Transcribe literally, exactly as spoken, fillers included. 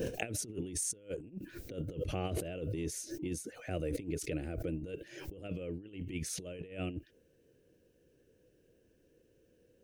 absolutely certain that the path out of this is how they think it's going to happen, that we'll have a really big slowdown